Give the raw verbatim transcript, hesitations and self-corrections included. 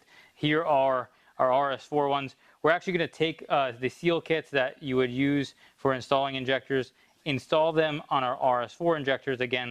Here are our R S four ones. We're actually going to take uh, the seal kits that you would use for installing injectors, install them on our R S four injectors again,